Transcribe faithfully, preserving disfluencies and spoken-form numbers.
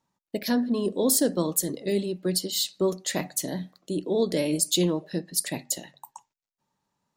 The company also built an early British-built tractor, the Alldays general purpose tractor.